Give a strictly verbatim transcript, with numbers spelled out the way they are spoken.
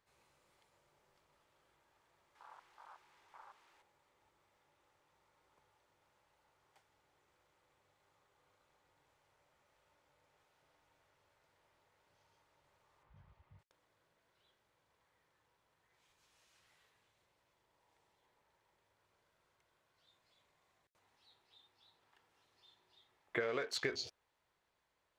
Go, let's get